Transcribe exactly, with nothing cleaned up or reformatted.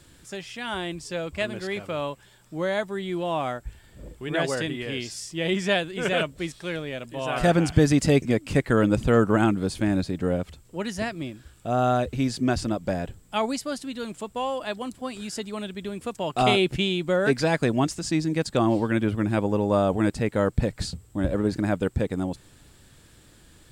says shine. So Kevin Garifo, Kevin. wherever you are, we know rest where in he peace. Is. Yeah, he's at he's at a, he's clearly at a bar. Kevin's busy taking a kicker in the third round of his fantasy draft. What does that mean? Uh, he's messing up bad. Are we supposed to be doing football? At one point, you said you wanted to be doing football. Uh, K P Burke. Exactly. Once the season gets going, what we're going to do is we're going to have a little. Uh, we're going to take our picks. We're gonna, everybody's going to have their pick, and then we'll.